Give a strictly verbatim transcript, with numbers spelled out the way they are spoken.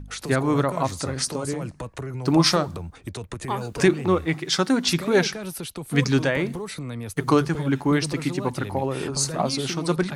Що я вибрав автора історії, тому що ти, ну, що ти очікуєш від людей, і коли ти публікуєш такі типу приколи з фразою, що за бред?